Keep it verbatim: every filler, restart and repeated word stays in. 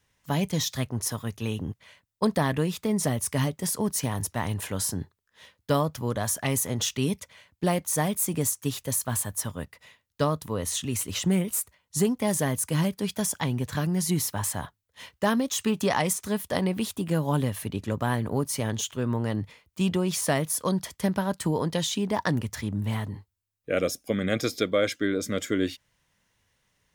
weite Strecken zurücklegen und dadurch den Salzgehalt des Ozeans beeinflussen. Dort, wo das Eis entsteht, bleibt salziges, dichtes Wasser zurück. Dort, wo es schließlich schmilzt, sinkt der Salzgehalt durch das eingetragene Süßwasser. Damit spielt die Eisdrift eine wichtige Rolle für die globalen Ozeanströmungen, die durch Salz- und Temperaturunterschiede angetrieben werden. Ja, das prominenteste Beispiel ist natürlich